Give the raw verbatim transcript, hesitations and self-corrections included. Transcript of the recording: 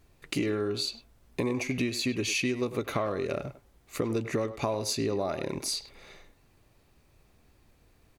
gears and introduce you to Sheila Vicaria from the Drug Policy Alliance.